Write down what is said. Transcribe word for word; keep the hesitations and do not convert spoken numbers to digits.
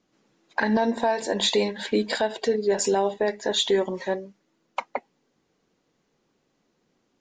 Andernfalls entstehen Fliehkräfte, die das Laufwerk zerstören können.